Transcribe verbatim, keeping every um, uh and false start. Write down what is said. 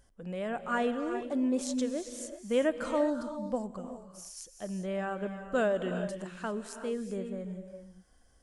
When they are idle and mischievous, they are called boggarts, and they are a burden to the house they live in.